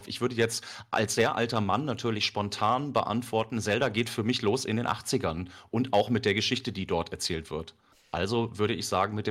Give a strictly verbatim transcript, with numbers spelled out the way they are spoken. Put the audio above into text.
Ich würde jetzt als sehr alter Mann natürlich spontan beantworten, Zelda geht für mich los in den achtzigern und auch mit der Geschichte, die dort erzählt wird. Also würde ich sagen, mit